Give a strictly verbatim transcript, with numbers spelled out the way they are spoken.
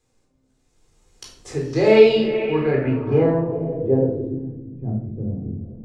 Today, we're going to begin Genesis chapter seventeen.